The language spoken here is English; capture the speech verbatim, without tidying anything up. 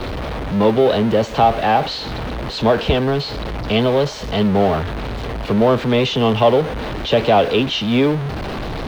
mobile and desktop apps, smart cameras, analysts, and more. For more information on Hudl, check out H U